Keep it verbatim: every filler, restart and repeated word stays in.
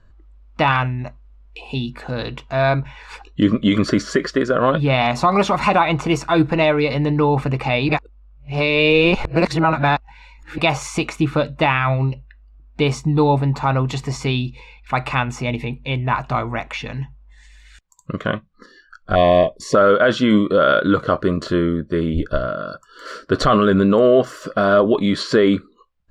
than he could. Um, you can you can see sixty, is that right? Yeah, so I'm going to sort of head out into this open area in the north of the cave. Hey, looks around about, I guess, sixty foot down this northern tunnel just to see if I can see anything in that direction. Okay. Uh, so as you uh, look up into the uh, the tunnel in the north, uh, what you see